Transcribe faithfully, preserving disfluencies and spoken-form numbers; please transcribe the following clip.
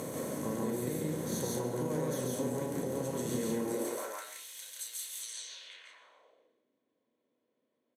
En effet, sans emploi, elles sont souvent proches du zéro.